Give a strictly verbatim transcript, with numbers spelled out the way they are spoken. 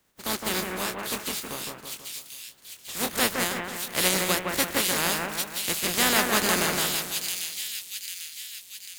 Entendez-moi, quelle que soit. Je vous préviens, elle a une voix très très grave, et c'est bien la voix de la maman.